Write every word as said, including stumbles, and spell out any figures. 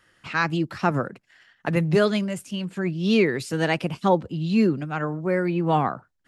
have you covered. I've been building this team for years so that I could help you no matter where you are.